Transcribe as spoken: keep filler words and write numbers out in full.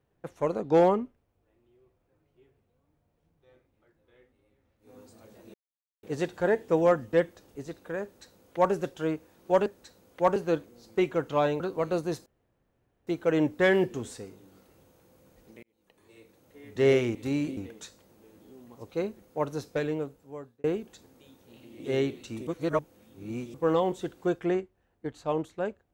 Further, go on. Is it correct? The word debt, is it correct? What is the tree? What is what is the speaker trying? What does this speaker intend to say? Date. Date. Okay. What is the spelling of the word date? A T. You pronounce it quickly. It sounds like